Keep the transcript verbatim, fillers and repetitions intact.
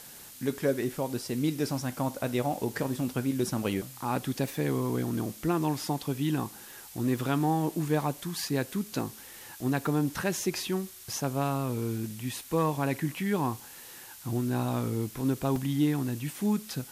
Le club est fort de ses mille deux cent cinquante adhérents au cœur du centre-ville de Saint-Brieuc. Ah, tout à fait, ouais, ouais, on est en plein dans le centre-ville. On est vraiment ouvert à tous et à toutes. On a quand même treize sections. Ça va euh, du sport à la culture. On a, euh, pour ne pas oublier, on a du foot,